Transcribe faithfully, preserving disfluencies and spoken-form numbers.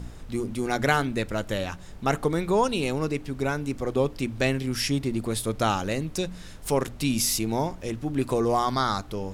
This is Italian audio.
di, di una grande platea. Marco Mengoni è uno dei più grandi prodotti ben riusciti di questo talent, fortissimo, e il pubblico lo ha amato